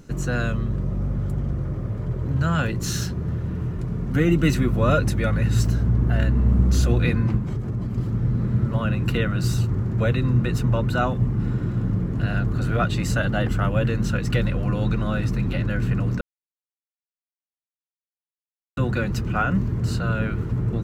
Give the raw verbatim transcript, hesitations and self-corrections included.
It's um no, it's really busy with work, to be honest, and sorting mine and Kira's wedding bits and bobs out, because uh, we've actually set a date for our wedding, so it's getting it all organised and getting everything all done. It's all going to plan, so we'll